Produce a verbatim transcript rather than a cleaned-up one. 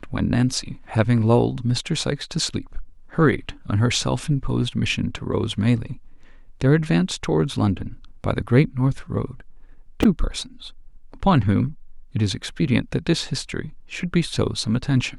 when Nancy, having lulled Mister Sikes to sleep, hurried on her self-imposed mission to Rose Maylie, there advanced towards London, by the Great North Road, two persons, upon whom it is expedient that this history should bestow some attention.